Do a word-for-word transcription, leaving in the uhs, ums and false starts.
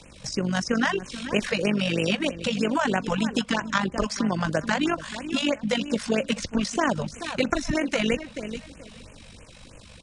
Nacional, F M L N, que llevó a la política al próximo mandatario y del que fue expulsado. El presidente electo